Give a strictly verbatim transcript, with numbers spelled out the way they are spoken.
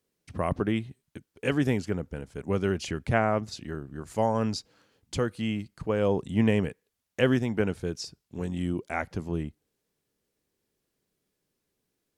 property, everything's going to benefit, whether it's your calves, your your fawns, turkey, quail, you name it. Everything benefits when you actively